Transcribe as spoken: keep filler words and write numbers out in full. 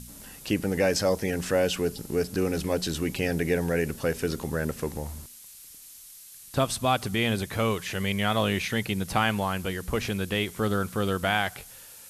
keeping the guys healthy and fresh with, with doing as much as we can to get them ready to play a physical brand of football. Tough spot to be in as a coach. I mean, not only are you shrinking the timeline, but you're pushing the date further and further back.